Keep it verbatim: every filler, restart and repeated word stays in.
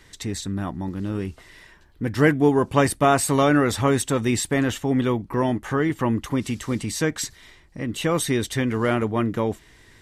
Test in Mount Maunganui. Madrid will replace Barcelona as host of the Spanish Formula Grand Prix from twenty twenty-six, and Chelsea has turned around a one-goal